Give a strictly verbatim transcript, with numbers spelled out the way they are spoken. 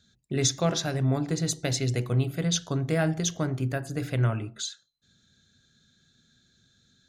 L'escorça de moltes espècies de coníferes conté altes quantitats de fenòlics.